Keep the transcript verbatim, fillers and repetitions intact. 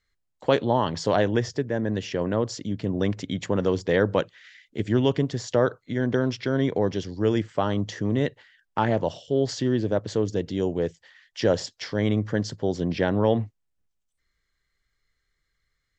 quite long. So I listed them in the show notes. You can link to each one of those there. But if you're looking to start your endurance journey or just really fine tune it, I have a whole series of episodes that deal with just training principles in general.